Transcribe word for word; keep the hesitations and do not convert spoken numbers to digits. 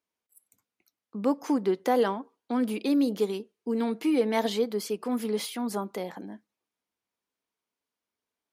Beaucoup de talents ont dû émigrer ou n'ont pu émerger de ces convulsions internes.